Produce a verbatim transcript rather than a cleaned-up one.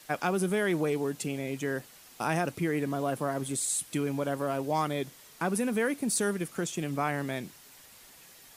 I, I was a very wayward teenager. I had a period in my life where I was just doing whatever I wanted. I was in a very conservative Christian environment.